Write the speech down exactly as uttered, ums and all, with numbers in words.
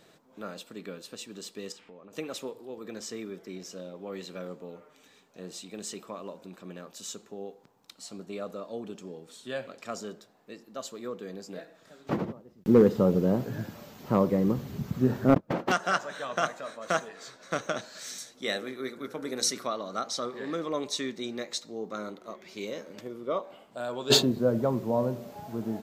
No, it's pretty good, especially with the spear support. And I think that's what, what we're going to see with these uh, Warriors of Erebor, is you're going to see quite a lot of them coming out to support some of the other older dwarves. Yeah. Like Khazad. It, that's what you're doing, isn't it? Yeah. Right, this is Lewis over there, Power Gamer. Yeah. That's like I backed up by spears. Yeah, we, we, we're probably going to see quite a lot of that. So yeah. We'll move along to the next warband up here. And who have we got? Uh, well, this, this is uh, Young Dwalin with his